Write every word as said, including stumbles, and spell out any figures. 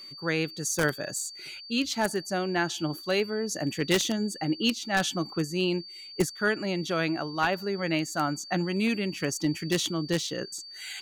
grave disservice. Each has its own national flavors and traditions, and each national cuisine is currently enjoying a lively renaissance and renewed interest in traditional dishes.